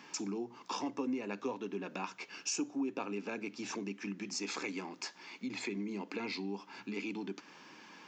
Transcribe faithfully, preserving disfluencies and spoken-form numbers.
Sous l'eau, cramponné à la corde de la barque, secoué par les vagues qui font des culbutes effrayantes. Il fait nuit en plein jour, les rideaux de